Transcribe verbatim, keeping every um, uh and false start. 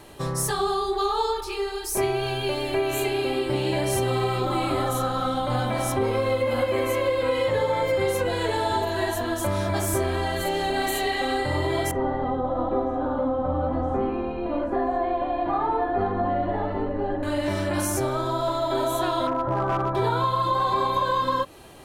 So won't you sing, sing me a song, me a song of the spirit, of the spirit of Christmas, of Christmas, a simple song for the season of goodwill, a song, a song.